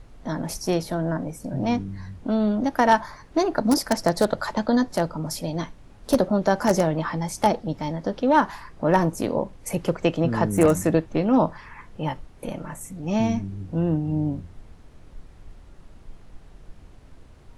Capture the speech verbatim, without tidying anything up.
あのシチュエーションなんですよね。うん、うん、だから何かもしかしたらちょっと硬くなっちゃうかもしれない。けど本当はカジュアルに話したいみたいな時は、ランチを積極的に活用するっていうのをやってますね。うんうん